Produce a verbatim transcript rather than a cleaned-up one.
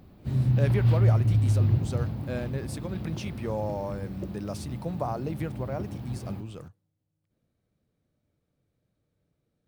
Eh, virtual reality is a loser. Eh, nel, secondo il principio eh, della Silicon Valley, virtual reality is a loser.